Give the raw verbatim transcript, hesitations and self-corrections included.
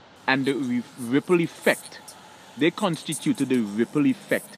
and the ripple effect. They constituted the ripple effect